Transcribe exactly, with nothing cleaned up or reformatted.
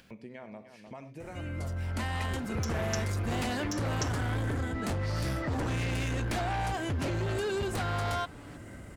någonting annat. Man drabbas. And let them run with the news of